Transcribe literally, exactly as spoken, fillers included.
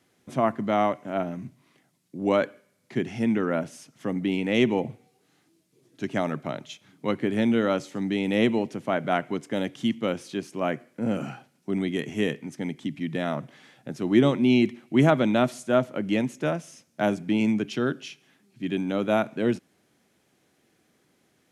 talk about um, what could hinder us from being able to counterpunch, what could hinder us from being able to fight back, what's going to keep us just like, ugh, when we get hit, and it's going to keep you down. And so we don't need, we have enough stuff against us as being the church. If you didn't know that, there's